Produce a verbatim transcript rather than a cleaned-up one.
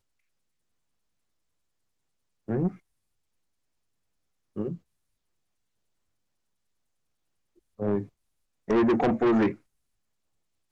Mhm. Mhm. Oui. Et de composer.